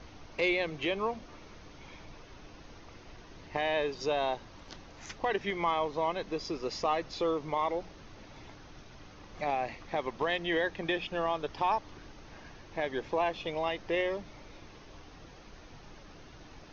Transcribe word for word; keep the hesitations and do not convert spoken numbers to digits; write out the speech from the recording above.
A M General. Has uh, quite a few miles on it. This is a side serve model. Uh, have a brand new air conditioner on the top. Have your flashing light there.